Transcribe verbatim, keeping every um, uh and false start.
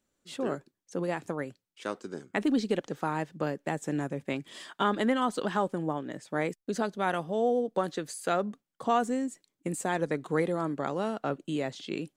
Sure. So we got three. Shout to them. I think we should get up to five, but that's another thing. Um, and then also health and wellness, right? We talked about a whole bunch of sub causes inside of the greater umbrella of E S G.